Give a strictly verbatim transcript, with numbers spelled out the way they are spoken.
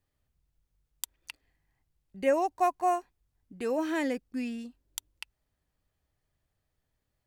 Ɖewo kɔkɔ, ɖewo hã le kpui.